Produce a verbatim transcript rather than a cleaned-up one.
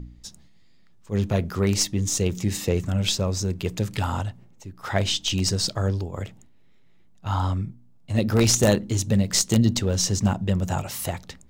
For it is by grace we've been saved through faith, not ourselves, the gift of God, through Christ Jesus our Lord. Um, and that grace that has been extended to us has not been without effect.